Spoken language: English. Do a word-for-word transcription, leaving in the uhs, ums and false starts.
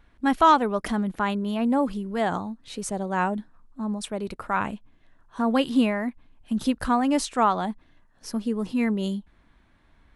"My father will come and find me. I know he will," she said aloud, almost ready to cry. "I'll wait here and keep calling Estralla so he will hear me."